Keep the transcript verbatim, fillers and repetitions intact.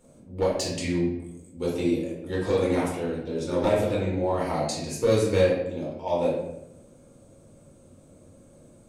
what to do with the your clothing after there's no life in it anymore, how to dispose of it, you know, all that